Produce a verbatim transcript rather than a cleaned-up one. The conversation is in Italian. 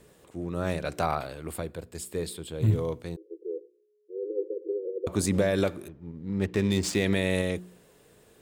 uno è in realtà lo fai per te stesso, cioè io penso che così bella mettendo insieme